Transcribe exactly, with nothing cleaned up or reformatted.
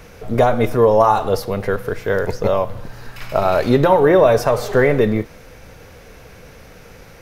got me through a lot this winter for sure. So uh, you don't realize how stranded you